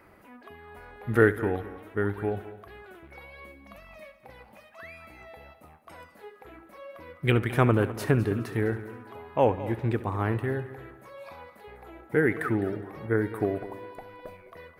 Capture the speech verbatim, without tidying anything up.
Very cool. Very cool. I'm gonna become an attendant here. Oh, you can get behind here? Very cool. Very cool.